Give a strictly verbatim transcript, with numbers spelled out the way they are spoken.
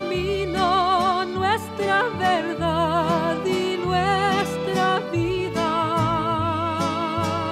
Nuestra verdad y nuestra vida.